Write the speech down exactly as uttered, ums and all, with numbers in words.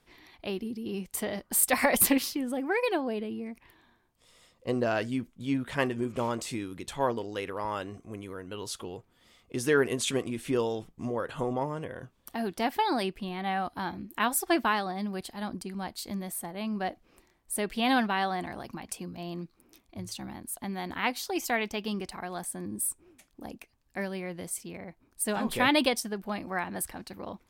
A D D to start. So she's like, we're going to wait a year. And uh, you, you kind of moved on to guitar a little later on when you were in middle school. Is there an instrument you feel more at home on, or? Oh, definitely piano. Um, I also play violin, which I don't do much in this setting, but so piano and violin are like my two main instruments. And then I actually started taking guitar lessons like earlier this year. So I'm okay. trying to get to the point where I'm as comfortable